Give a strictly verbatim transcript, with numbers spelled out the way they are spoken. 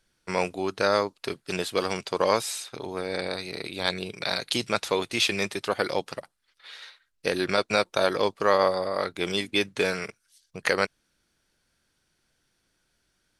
موجودة وبالنسبة لهم تراث، ويعني أكيد ما تفوتيش إن أنت تروح الأوبرا. المبنى بتاع الأوبرا جميل جدا. وكمان